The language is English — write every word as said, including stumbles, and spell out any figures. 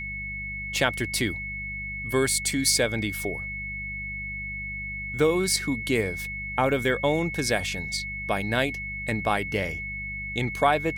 Chapter two, verse two seventy-four. Those who give out of their own possessions by night and by day, in private